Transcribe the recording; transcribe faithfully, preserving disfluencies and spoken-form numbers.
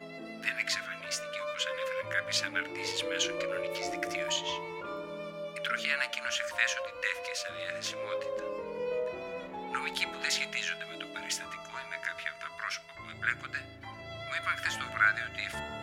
δεν εξαφανίστηκε όπως ανέφεραν κάποιες αναρτήσεις μέσων κοινωνικής δικτύωσης. Η τροχή ανακοίνωσε χθες ότι τέθηκε σε διαθεσιμότητα. Νομικοί που δεν σχετίζονται με το περιστατικό ή με κάποια από τα πρόσωπα που εμπλέκονται μου είπαν χθες το βράδυ ότι